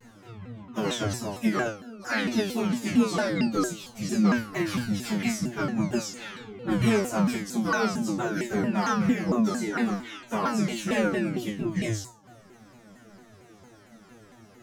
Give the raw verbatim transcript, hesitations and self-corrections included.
Aber scheiß drauf, egal. Eigentlich wollte ich dir nur sagen, dass ich diese Nacht einfach nicht vergessen kann und dass mein Herz anfängt zu rasen, sobald ich deinen Namen höre und dass ich einfach wahnsinnig schwer, wenn du mich ignorierst.